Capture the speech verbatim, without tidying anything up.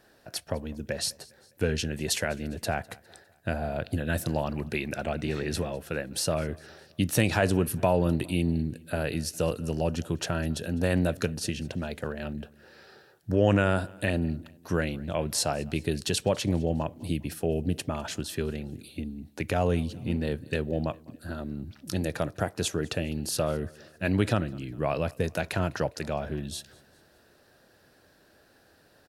that's probably the best version of the Australian attack. Uh, you know, Nathan Lyon would be in that ideally as well for them. So you'd think Hazelwood for Boland in uh, is the, the logical change, and then they've got a decision to make around Warner and Green, I would say, because just watching a warm-up here before, Mitch Marsh was fielding in the gully in their, their warm-up, um, in their kind of practice routine. So, and we kind of knew, right, like they, they can't drop the guy who's